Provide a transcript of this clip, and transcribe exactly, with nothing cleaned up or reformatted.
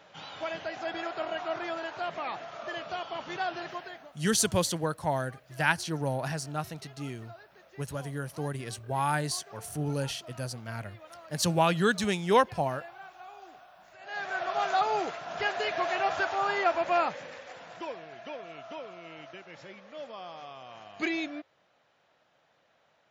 cuarenta y seis minutos recorrido de la etapa, de la etapa final del cotejo. You're supposed to work hard. That's your role. It has nothing to do with whether your authority is wise or foolish. It doesn't matter. And so while you're doing your part,